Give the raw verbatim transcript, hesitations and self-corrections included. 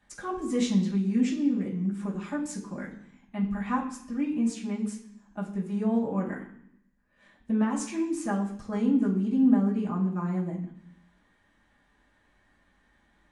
These compositions were usually written for the harpsichord and perhaps three instruments of the viol order, the master himself playing the leading melody on the violin.